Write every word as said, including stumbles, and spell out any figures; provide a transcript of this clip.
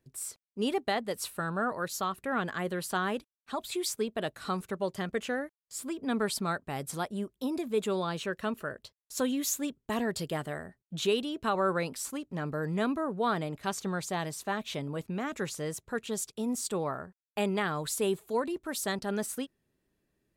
Need a bed that's firmer or softer on either side? Helps you sleep at a comfortable temperature? Sleep Number smart beds let you individualize your comfort, so you sleep better together. J D Power ranks Sleep Number number one in customer satisfaction with mattresses purchased in-store. And now, save forty percent on the Sleep